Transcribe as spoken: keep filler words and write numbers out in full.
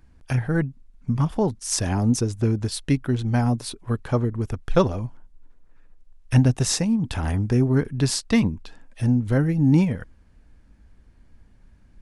I heard muffled sounds as though the speakers' mouths were covered with a pillow, and at the same time they were distinct and very near.